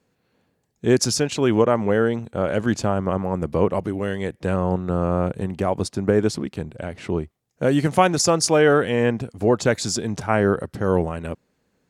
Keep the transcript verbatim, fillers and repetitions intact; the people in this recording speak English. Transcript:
It's essentially what I'm wearing uh, every time I'm on the boat. I'll be wearing it down uh, in Galveston Bay this weekend, actually. Uh, you can find the Sunslayer and Vortex's entire apparel lineup